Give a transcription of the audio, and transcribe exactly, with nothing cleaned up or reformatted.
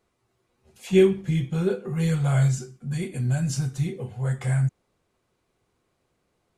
Few people realize the immensity of vacancies.